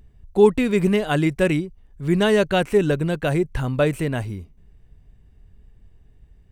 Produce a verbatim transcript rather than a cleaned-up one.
कोटी विघ्ने आली तरी विनायकाचे लग्न काही थांबायचे नाही.